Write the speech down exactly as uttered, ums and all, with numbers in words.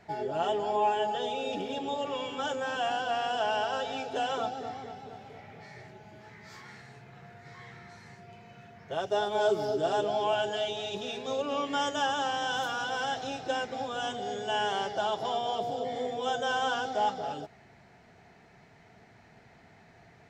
تنزل عليهم الملائكة تتنزل عليهم الملائكة ألا تخافوا ولا تحزنوا